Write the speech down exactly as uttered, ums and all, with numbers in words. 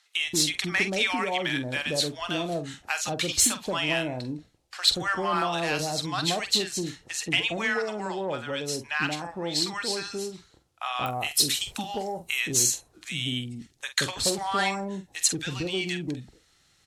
It's, you, you can make, can make the, the argument, argument that it's, that it's one, one of, of as a piece, piece of land, land per square mile, it has as much riches as, as anywhere in the world, whether it's natural resources, uh, it's people, it's the, the, the coastline, its ability to